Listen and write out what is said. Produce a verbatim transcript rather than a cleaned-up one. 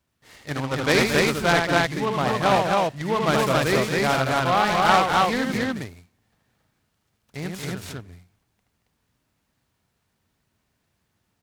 And on the basis of the fact that you are my help, you are my salvation, God, and I cry out, hear, hear me. Answer, Answer me.